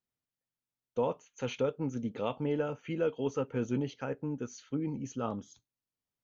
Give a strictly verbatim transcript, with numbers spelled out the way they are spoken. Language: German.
Dort zerstörten sie die Grabmäler vieler großer Persönlichkeiten des frühen Islams.